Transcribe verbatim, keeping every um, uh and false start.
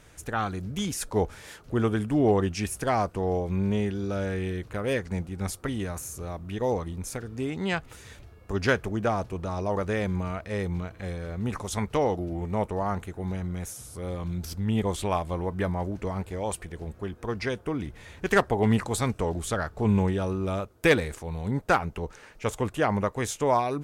disco, quello del duo registrato nelle caverne di Nasprias a Birori in Sardegna, progetto guidato da Laura Dem e eh, Milko Santoru, noto anche come M S um, Miroslav, lo abbiamo avuto anche ospite con quel progetto lì, e tra poco Milko Santoru sarà con noi al telefono. Intanto ci ascoltiamo da questo album